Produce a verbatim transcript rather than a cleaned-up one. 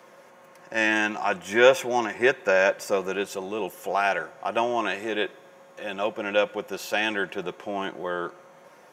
And I just want to hit that so that it's a little flatter. I don't want to hit it and open it up with the sander to the point where